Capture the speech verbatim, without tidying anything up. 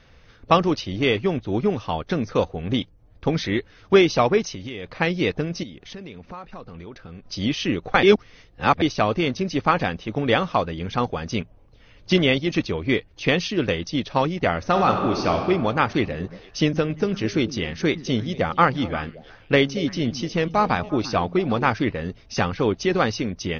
帮助企业用足用好政策红利，同时为小微企业开业登记、申领发票等流程及时快捷，为小店经济发展提供良好的营商环境。今年一至九月，全市累计超 一点三万户小规模纳税人，新增增值税减税近 一点二亿元，累计近七千八百户小规模纳税人享受阶段性减